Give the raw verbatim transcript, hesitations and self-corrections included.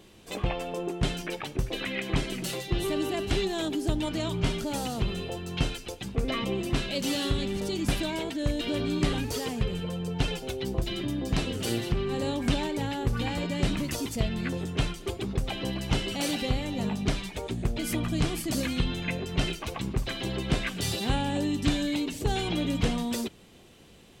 Ça vous a plu, hein? Vous en demandez encore? Eh bien, écoutez l'histoire de Bonnie et Clyde. Alors voilà, Clyde a une petite amie. Elle est belle, et son prénom c'est Bonnie. À eux deux, ils forment le gang.